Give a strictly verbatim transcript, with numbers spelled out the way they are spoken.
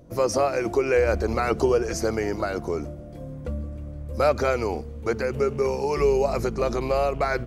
فصائل كليات مع القوى الإسلامية مع الكل. ما كانوا بيقولوا وقف إطلاق النار بعد